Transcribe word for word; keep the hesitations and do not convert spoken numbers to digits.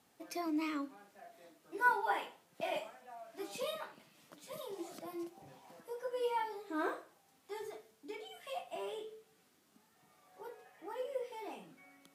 Till now. No, wait. It, the channel changed, then who could we have? Huh? Does it? Did you hit eight? What? What are you hitting?